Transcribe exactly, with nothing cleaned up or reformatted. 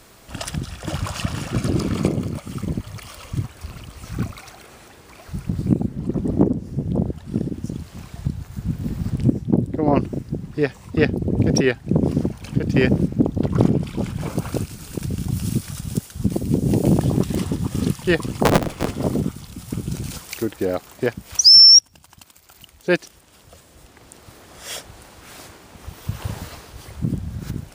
Come on. Here, here. Get here. Get here. Here. Good girl. Here. Sit.